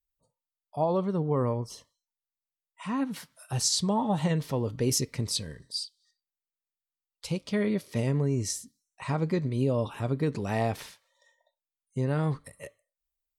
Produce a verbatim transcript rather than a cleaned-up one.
all over the world have a small handful of basic concerns. Take care of your families, have a good meal, have a good laugh, you know,